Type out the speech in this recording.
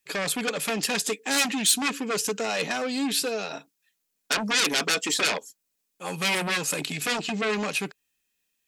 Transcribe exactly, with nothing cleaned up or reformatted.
Cast, we've got a fantastic Andrew Smith with us today. How are you, sir? I'm great. How about yourself? I'm very well, thank you. Thank you very much for